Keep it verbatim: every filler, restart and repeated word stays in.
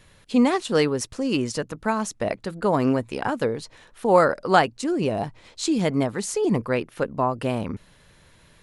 He naturally was pleased at the prospect of going with the others, for, like Julia, she had never seen a great football game.